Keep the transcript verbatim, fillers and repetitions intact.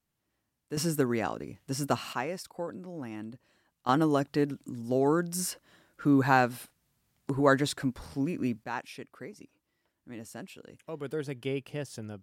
This is the reality. This is the highest court in the land, unelected lords who have, who are just completely batshit crazy. I mean, essentially. Oh, but there's a gay kiss in the